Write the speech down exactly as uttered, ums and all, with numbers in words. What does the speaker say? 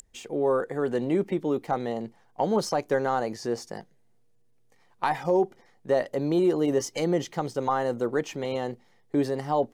or, or the new people who come in almost like they're non-existent. I hope that immediately this image comes to mind of the rich man who's in hell